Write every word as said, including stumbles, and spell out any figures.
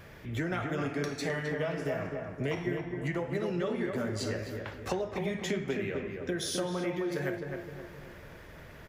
You're not really good at tearing your guns down. Maybe you're, you don't really know your guns yet. Pull up a YouTube video. There's so many dudes that have